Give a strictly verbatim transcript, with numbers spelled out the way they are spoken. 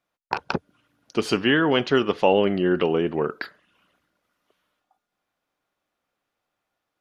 The severe winter the following year delayed work.